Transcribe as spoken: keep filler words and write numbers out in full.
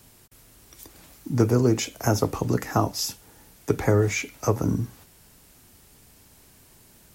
The village has a public house, the Parish Oven.